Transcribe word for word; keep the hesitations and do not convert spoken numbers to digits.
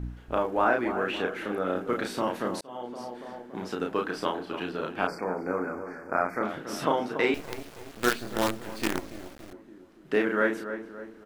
uh, why we worship from the book of Psalms, from Psalms, I almost said the book of Psalms, which is a pastoral no-no, uh, from Psalms eight, verses one to two. David writes,